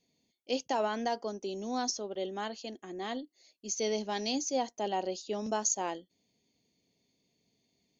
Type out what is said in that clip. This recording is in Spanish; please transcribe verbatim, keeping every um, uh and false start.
Esta banda continúa sobre el margen anal y se desvanece hasta la región basal.